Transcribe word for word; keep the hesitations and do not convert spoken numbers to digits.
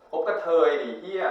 พบกระเทยดิเฮีย